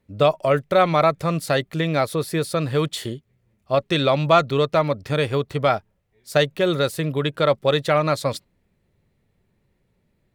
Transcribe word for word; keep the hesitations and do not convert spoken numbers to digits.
ଦ ଅଲ୍‌ଟ୍ରାମାରାଥନ୍ cycling association ହେଉଛି ଅତି ଲମ୍ବା ଦୂରତା ମଧ୍ୟରେ ହେଉଥିବା ସାଇକେଲ୍ ରେସିଂଗୁଡ଼ିକର ପରିଚାଳନା ସଂସ୍ଥା ।